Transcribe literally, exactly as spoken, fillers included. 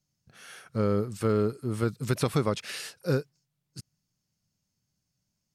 wy, wy, wycofywać.